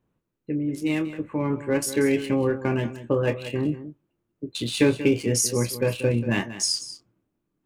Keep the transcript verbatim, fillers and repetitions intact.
The museum performed restoration work on its collection, which it showcases for special events.